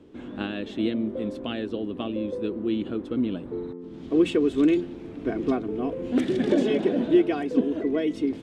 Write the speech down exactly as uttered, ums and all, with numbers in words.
Uh, she em inspires all the values that we hope to emulate. I wish I was winning, but I'm glad I'm not. you, you guys all look way too